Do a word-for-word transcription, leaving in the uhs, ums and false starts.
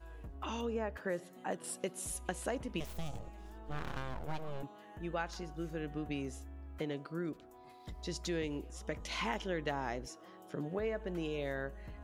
Oh yeah, Chris, it's it's a sight to be seen. Uh, when you watch these blue-footed boobies in a group, just doing spectacular dives from way up in the air.